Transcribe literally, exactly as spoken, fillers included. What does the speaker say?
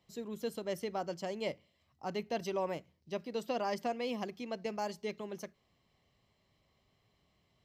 रूप से सुबह से बादल छाएंगे अधिकतर जिलों में, जबकि दोस्तों राजस्थान में ही हल्की मध्यम बारिश देखने को मिल सकती है।